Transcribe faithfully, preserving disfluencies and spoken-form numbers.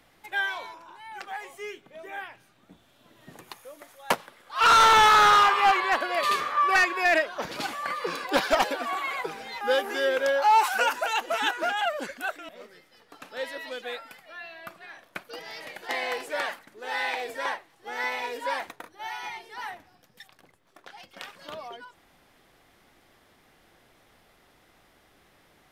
Yes! Ah! Nick did it! Nick did it! Nick did it! Laser flip it. Laser! Laser! Laser! Laser! So hard.